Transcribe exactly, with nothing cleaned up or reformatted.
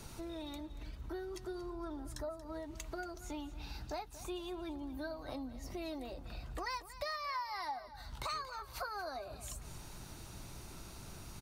Go, go, let's go in both seats. Let's see when you go and you spin it. Let's go! Power push!